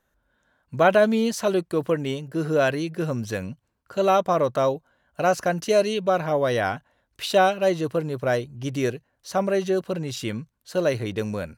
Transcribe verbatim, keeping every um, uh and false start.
बादामी चालुक्यफोरनि गोहोआरि गोहोमजों खोला भारतआव राजखान्थियारि बारहावाया फिसा रायजोफोरनिफ्राय गिदिर साम्रायजोफोरनिसिम सोलायहैदोंमोन।